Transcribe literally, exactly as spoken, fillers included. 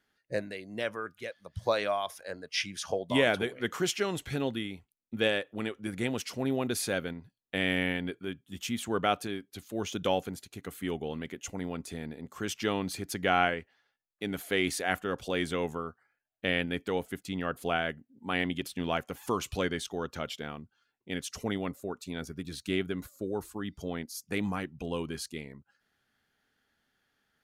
and they never get the playoff, and the Chiefs hold on. Yeah, to the, the Chris Jones penalty that when it, the game was twenty-one to seven, and the, the Chiefs were about to to force the Dolphins to kick a field goal and make it twenty-one ten, and Chris Jones hits a guy in the face after a play's over, and they throw a fifteen-yard flag. Miami gets new life. The first play, they score a touchdown, and it's twenty-one fourteen. I said they just gave them four free points. They might blow this game.